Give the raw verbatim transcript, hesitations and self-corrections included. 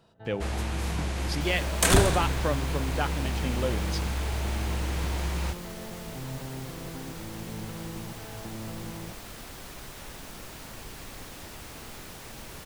built. So yeah, all of that from, from Daphne mentioning loons.